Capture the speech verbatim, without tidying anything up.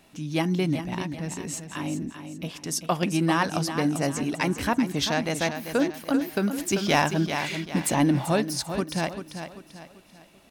Die Jan Linneberg, das ist ein echtes Original aus Bensersiel. Ein Krabbenfischer, der seit fünfundfünfzig Jahren mit seinem Holzkutter